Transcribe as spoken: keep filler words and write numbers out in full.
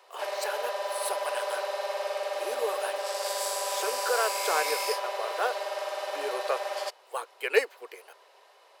अचानक सपनामा मेरो अगाडि शङ्कराचार्य देख्न पर्दा मेरो त वाक्य नै फुटेन।